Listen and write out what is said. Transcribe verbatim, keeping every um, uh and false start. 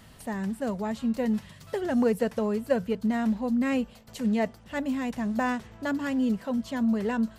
sáng giờ Washington, tức là mười giờ tối giờ Việt Nam hôm nay, Chủ nhật hai mươi hai tháng ba năm hai nghìn không trăm mười lăm,